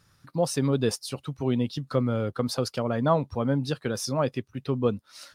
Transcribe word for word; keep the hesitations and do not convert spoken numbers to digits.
C'est modeste, surtout pour une équipe comme, euh, comme South Carolina. On pourrait même dire que la saison a été plutôt bonne.